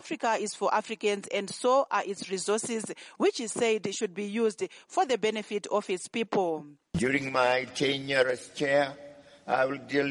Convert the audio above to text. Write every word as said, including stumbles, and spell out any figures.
Africa is for Africans, and so are its resources, which he said should be used for the benefit of its people. During my tenure as chair, I will deal